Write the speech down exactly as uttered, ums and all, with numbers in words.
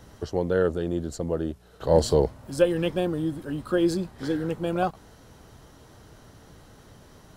First one there if they needed somebody also. Is that your nickname? Are you, are you crazy? Is that your nickname now?